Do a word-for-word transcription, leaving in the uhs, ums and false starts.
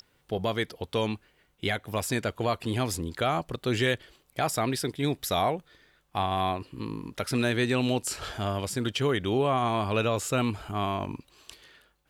pobavit o tom, jak vlastně taková kniha vzniká, protože já sám, když jsem knihu psal, a tak jsem nevěděl moc vlastně do čeho jdu a hledal jsem